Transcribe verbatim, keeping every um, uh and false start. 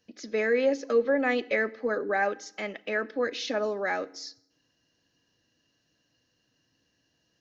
its various overnight airport routes and airport shuttle routes.